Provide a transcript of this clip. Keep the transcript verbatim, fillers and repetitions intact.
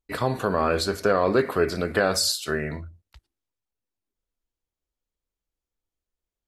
compromised if there are liquids in the gas stream.